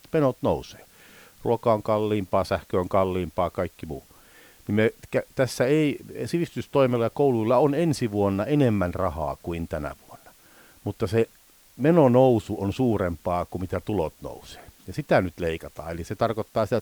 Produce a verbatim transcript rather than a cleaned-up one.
menot nousee. Ruoka on kalliimpaa, sähkö on kalliimpaa, kaikki muu. Me, tässä ei, sivistystoimella ja kouluilla on ensi vuonna enemmän rahaa kuin tänä vuonna, mutta se menonousu on suurempaa kuin mitä tulot nousee. Ja sitä nyt leikataan. Eli se tarkoittaa sitä,